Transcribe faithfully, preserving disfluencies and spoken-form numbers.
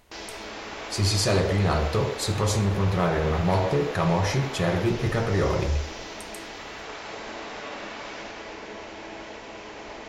Se si sale più in alto si possono incontrare marmotte, camosci, cervi e caprioli.